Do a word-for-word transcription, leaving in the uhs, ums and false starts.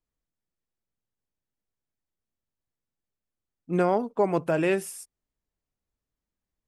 No, como tal es,